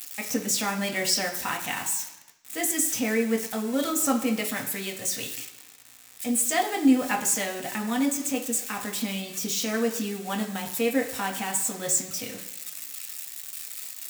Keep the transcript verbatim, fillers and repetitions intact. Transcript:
Back to the Strong Leaders Serve podcast. This is Terry with a little something different for you this week. Instead of a new episode, I wanted to take this opportunity to share with you one of my favorite podcasts to listen to.